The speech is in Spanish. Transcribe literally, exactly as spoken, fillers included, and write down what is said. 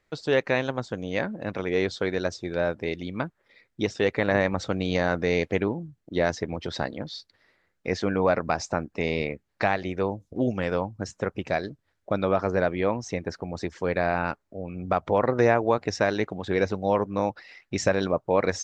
Estoy acá en la Amazonía, en realidad yo soy de la ciudad de Lima y estoy acá en la Amazonía de Perú ya hace muchos años. Es un lugar bastante cálido, húmedo, es tropical. Cuando bajas del avión sientes como si fuera un vapor de agua que sale, como si hubieras un horno y sale el vapor. Es